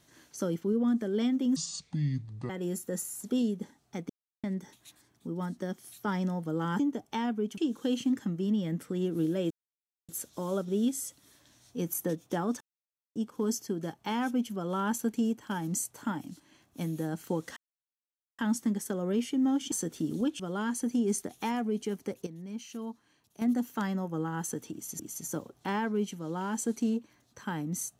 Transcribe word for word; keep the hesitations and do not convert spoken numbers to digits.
So if we want the landing speed, that is the speed at the end, we want the final velocity. The average equation conveniently relates all of these. It's the delta equals to the average velocity times time. And the, for constant acceleration motion, which velocity is the average of the initial and the final velocities. So average velocity times